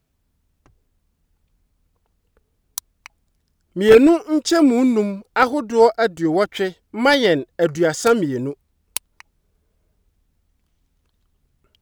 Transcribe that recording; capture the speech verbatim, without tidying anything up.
Mienu nkyɛmu num ahodoɔ aduɔwɔtwe ma yɛn aduasa mmienu.